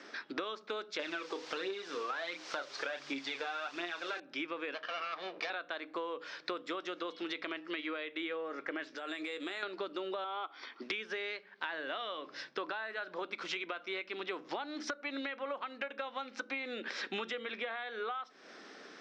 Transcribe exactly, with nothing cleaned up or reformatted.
दोस्तों चैनल को please like subscribe कीजिएगा। मैं अगला गिव अवे रख रहा हूँ ग्यारह तारीख को, तो जो जो दोस्त मुझे कमेंट में यूआईडी और कमेंट्स डालेंगे मैं उनको दूंगा डीजे अलॉग। तो गाइस आज बहुत ही खुशी की बात यह है कि मुझे वन स्पिन में बोलो हंड्रेड का वन स्पिन मुझे मिल गया है लास्ट